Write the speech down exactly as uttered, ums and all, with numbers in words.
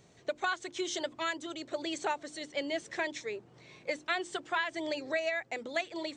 The prosecution of on-duty police officers in this country is unsurprisingly rare and blatantly